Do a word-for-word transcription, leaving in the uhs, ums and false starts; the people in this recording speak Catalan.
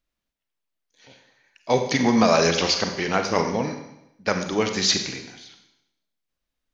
Ha obtingut medalles als Campionats del món d'ambdues disciplines.